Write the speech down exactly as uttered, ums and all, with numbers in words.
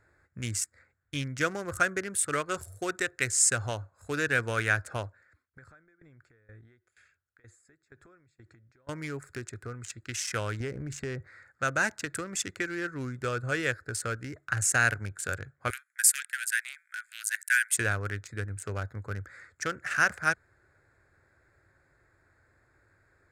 نیست. اینجا ما میخوایم بریم سراغ خود قصه ها، خود روایت ها. میخوایم ببینیم که یک قصه چطور میشه که جا میفته، چطور میشه که شایع میشه و بعد چطور میشه که روی رویدادهای اقتصادی اثر میگذاره. حالا مثال که بزنیم واضح‌تر میشه درباره چی داریم صحبت میکنیم، چون حرف حرف